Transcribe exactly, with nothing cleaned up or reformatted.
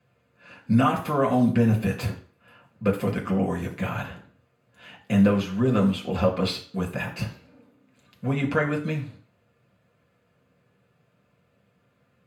not for our own benefit, but for the glory of God. And those rhythms will help us with that. Will you pray with me?